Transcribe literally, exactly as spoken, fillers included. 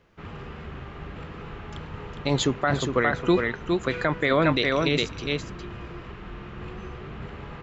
En su paso, en su por, paso el club, por el club fue campeón, campeón de, de este. este.